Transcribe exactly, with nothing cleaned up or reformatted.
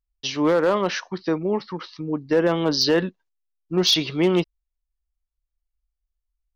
tezwara acku tamurt ur tmudd ara azal n usegmi i